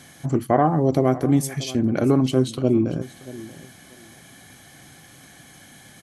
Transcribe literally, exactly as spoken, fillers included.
في الفرع هو تبع التأمين الصحي الشامل، قال له أنا مش عايز أشتغل